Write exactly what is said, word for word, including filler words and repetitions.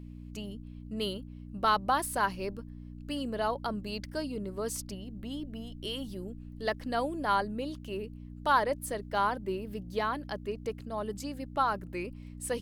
T ਨੇ ਬਾਬਾ ਸਾਹਿਬ Bhimrao Ambedkar university B B A you, Lucknow ਨਾਲ ਮਿਲ ਕੇ ਭਾਰਤ ਸਰਕਾਰ ਦੇ ਵਿਗਿਆਨ ਅਤੇ ਟੈਕਨੋਲੋਜੀ ਵਿਭਾਗ ਦੇ